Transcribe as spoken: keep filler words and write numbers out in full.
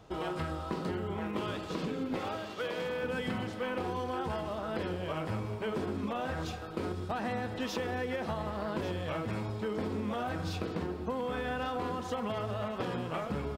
I have to share you, honey, too much when I want some loving.